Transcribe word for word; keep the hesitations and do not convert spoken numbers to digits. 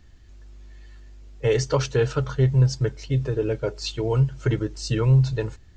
Er ist auch stellvertretendes Mitglied der Delegation für die Beziehungen zu den